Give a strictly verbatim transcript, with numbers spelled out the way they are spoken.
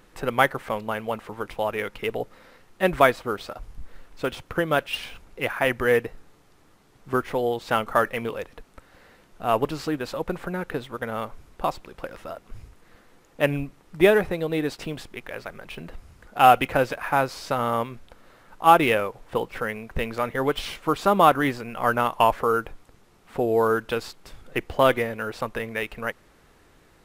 to the microphone line one for virtual audio cable, and vice versa. So it's pretty much a hybrid virtual sound card emulated. Uh, we'll just leave this open for now because we're going to possibly play with that. And the other thing you'll need is TeamSpeak, as I mentioned, uh, because it has some audio filtering things on here, which for some odd reason are not offered for just a plugin or something that you can write.